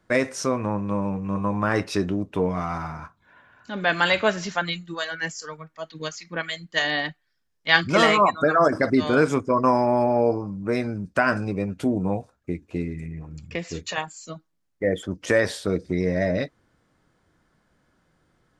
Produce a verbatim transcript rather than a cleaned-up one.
pezzo non, non- non ho mai ceduto a... Vabbè, ma le cose si fanno in due, non è solo colpa tua, sicuramente è anche No, lei che no, non ha però hai capito, voluto. adesso sono venti anni, ventuno che, che- Che è che- successo? che è successo e che è.